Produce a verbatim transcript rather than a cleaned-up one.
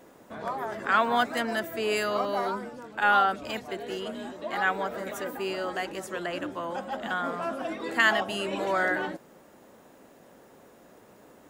I want them to feel um, empathy, and I want them to feel like it's relatable, um, kind of be more